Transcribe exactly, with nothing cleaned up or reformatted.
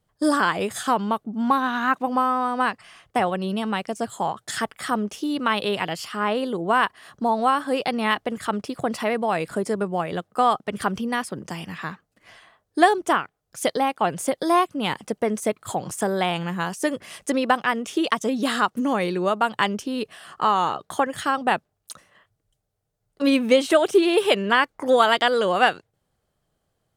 หลายคำมากๆมากๆๆๆแต่วันนี้เนี่ยไม้ก็จะขอคัดคำที่ไม้เองอาจจะใช้หรือว่ามองว่าเฮ้ยอันเนี้ยเป็นคำที่คนใช้บ่อยๆเคยเจอบ่อยๆแล้วก็เป็นคำที่น่าสนใจนะคะเริ่มจากเซตแรกก่อนเซตแรกเนี่ยจะเป็นเซตของสแลงนะคะซึ่งจะมีบางอันที่อาจจะหยาบหน่อยหรือว่าบางอันที่เอ่อค่อนข้างแบบมีวิชวลที่เห็นน่ากลัวแล้วกันหรือว่าแบบ